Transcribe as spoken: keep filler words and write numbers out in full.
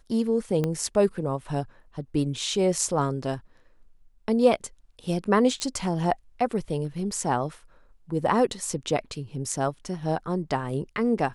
evil things spoken of her had been sheer slander, and yet he had managed to tell her everything of himself without subjecting himself to her undying anger.